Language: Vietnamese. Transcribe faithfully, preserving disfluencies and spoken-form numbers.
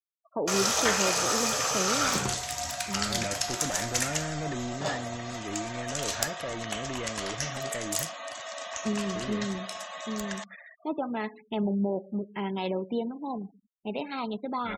Khẩu biến phù hợp với dân quốc tế. Đợt tôi có bạn tôi nói nó đi nó ăn vị nghe nói là thái cây nhưng mà nó đi ăn vị thấy không cây gì hết. Ừ, ừ, ừ. Nói chung là ngày mùng một, à ngày đầu tiên đúng không? Ngày thứ hai, ngày thứ ba.